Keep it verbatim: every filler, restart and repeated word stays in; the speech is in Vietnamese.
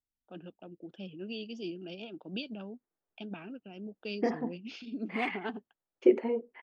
Còn hợp đồng cụ thể nó ghi cái gì trong đấy em có biết đâu, em bán được là em ô kê rồi. Chị thấy